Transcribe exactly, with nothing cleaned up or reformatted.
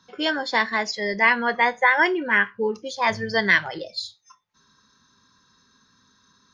نیکویی مشخص شده در مدت زمانی معقول پیش از روز نمایش